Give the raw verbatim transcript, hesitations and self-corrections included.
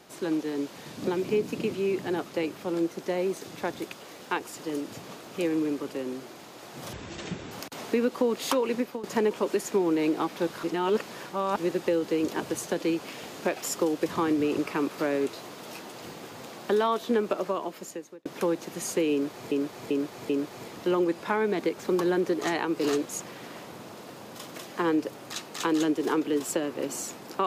London, and I'm here to give you an update following today's tragic accident here in Wimbledon. We were called shortly before ten o'clock this morning after a car with a building at the study prep school behind me in Camp Road. A large number of our officers were deployed to the scene, in, in, in, along with paramedics from the London Air Ambulance and, and London Ambulance Service.